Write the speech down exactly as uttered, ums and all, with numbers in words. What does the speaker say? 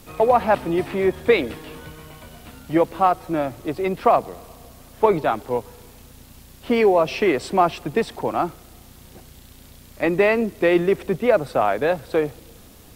What happens if you think your partner is in trouble? For example, he or she smashed this corner, and then they lift the other side. So